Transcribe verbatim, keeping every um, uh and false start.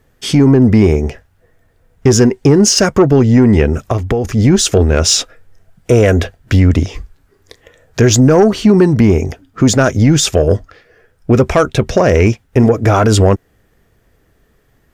human being is an inseparable union of both usefulness and beauty. There's no human being who's not useful with a part to play in what God has wanted.